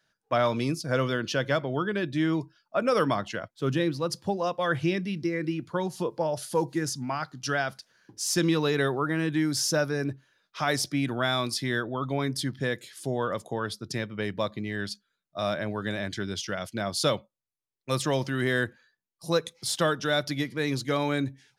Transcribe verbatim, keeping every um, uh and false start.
by all means, head over there and check out. But we're going to do another mock draft. So, James, let's pull up our handy dandy Pro Football Focus mock draft simulator. We're going to do seven high-speed rounds here. We're going to pick for, of course, the Tampa Bay Buccaneers, uh, and we're going to enter this draft now. So let's roll through here. Click Start Draft to get things going.